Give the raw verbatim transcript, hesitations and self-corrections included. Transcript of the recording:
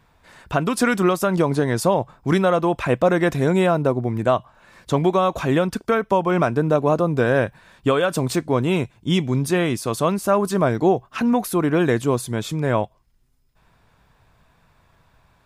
반도체를 둘러싼 경쟁에서 우리나라도 발빠르게 대응해야 한다고 봅니다. 정부가 관련 특별법을 만든다고 하던데 여야 정치권이 이 문제에 있어선 싸우지 말고 한 목소리를 내주었으면 싶네요.